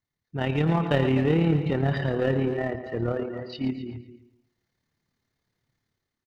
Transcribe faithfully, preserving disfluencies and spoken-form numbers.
مگه ما غریبه‌ایم که نه خبری نه اطلاعی نه چیزی؟